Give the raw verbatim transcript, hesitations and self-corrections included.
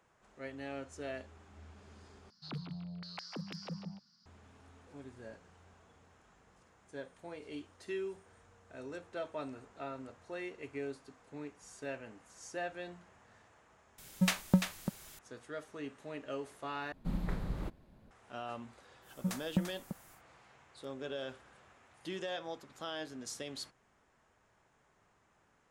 Right now it's at, what is that? It's at zero point eight two. I lift up on the on the plate, it goes to zero point seven seven. So it's roughly zero point zero five um, of a measurement. So I'm gonna do that multiple times in the same spot.